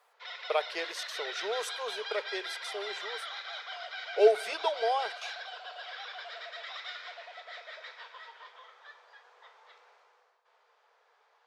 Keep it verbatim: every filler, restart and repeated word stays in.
para aqueles que são justos e para aqueles que são injustos. Ou vida ou morte.